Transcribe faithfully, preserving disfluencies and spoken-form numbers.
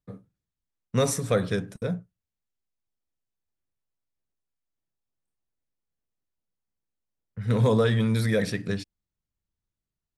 Nasıl fark etti? O olay gündüz gerçekleşti.